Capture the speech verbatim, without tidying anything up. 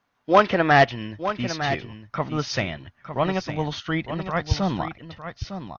One can imagine One can these imagine two, covered with sand, running up the little street in the bright sunlight.